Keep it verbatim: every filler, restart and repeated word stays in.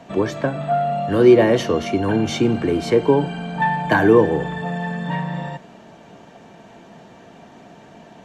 puesta, no dirá eso, sino un simple y seco «ta luego».